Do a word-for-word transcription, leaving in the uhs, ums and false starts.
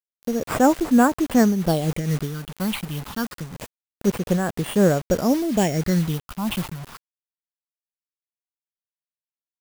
so that self is not determined by identity or diversity of substance, which it cannot be sure of, but only by identity of consciousness.